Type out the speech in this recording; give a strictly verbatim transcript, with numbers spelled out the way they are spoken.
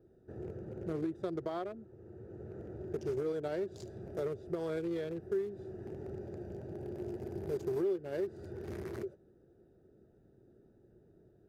No leaks on the bottom, which is really nice. I don't smell any antifreeze. That's really nice.